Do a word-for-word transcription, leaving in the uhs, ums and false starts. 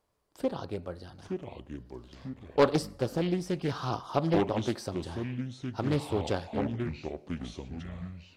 फिर आगे बढ़ जाना फिर आगे बढ़ जाना और इस तसल्ली से कि हाँ हमने टॉपिक समझा है, हमने सोचा है, हमने टॉपिक समझा है।